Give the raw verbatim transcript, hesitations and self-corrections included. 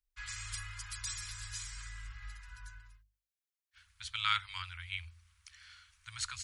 Bismillahirrahmanirrahim. The misconception